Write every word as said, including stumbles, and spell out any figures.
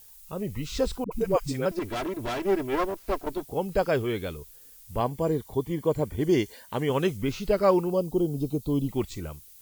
আমি বিশ্বাস করতে পারছি না যে গাড়ির বাইরের মেরামতটা কত কম টাকায় হয়ে গেল। বাম্পারের ক্ষতির কথা ভেবে আমি অনেক বেশি টাকা অনুমান করে নিজেকে তৈরি করছিলাম।